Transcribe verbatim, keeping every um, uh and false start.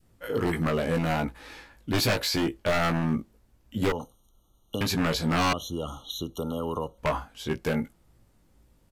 ryhmälle enää. Lisäksi äm, jo ensimmäisen Aasia, sitten Eurooppa, sitten